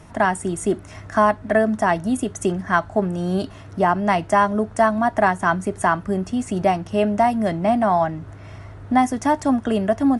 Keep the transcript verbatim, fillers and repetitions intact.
ตราสี่สิบคาดเริ่มจ่ายยี่สิบสิงหาคมนี้ย้ำนายจ้างลูกจ้างมาตราสามสิบสามพื้นที่สีแดงเข้มได้เงินแน่นอนนายสุชาติชมกลิ่นรัฐมน